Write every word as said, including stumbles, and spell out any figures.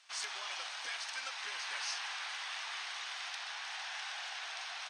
One of the best in the business.